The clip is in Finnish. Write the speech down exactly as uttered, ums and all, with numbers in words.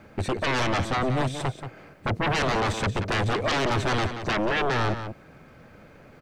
pitäisi aina sarjassa ja puhelimessa pitäisi aina selittää nenään